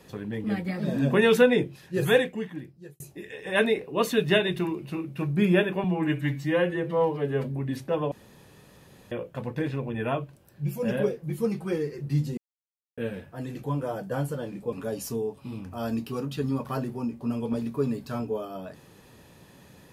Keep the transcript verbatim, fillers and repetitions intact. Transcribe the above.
Kwenye usanii, yes. Very quickly. Yes. Yani, what's your journey to to to be? Yani kwamba ulipitiaje pa ukaja kudiscover ka potential kwenye rap? Before eh. nikwe before nikwe D J. Eh. And nilikuanga dancer na nilikuwa guy, so mm. uh, nikiwarudisha nyuma pale hivyo kuna ngoma ilikuwa inaitangwa